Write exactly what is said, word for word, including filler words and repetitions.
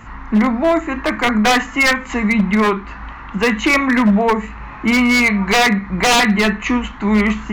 Любовь — это когда сердце ведет. Зачем любовь? Или гадят, чувствуешь